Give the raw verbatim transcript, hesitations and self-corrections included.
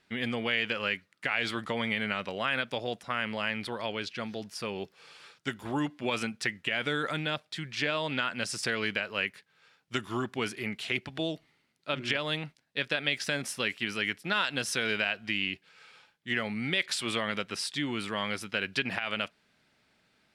in the way that like guys were going in and out of the lineup the whole time. Lines were always jumbled. So the group wasn't together enough to gel. Not necessarily that like the group was incapable of mm-hmm. gelling, if that makes sense. Like he was like, it's not necessarily that the, you know, mix was wrong or that the stew was wrong, is that, that it didn't have enough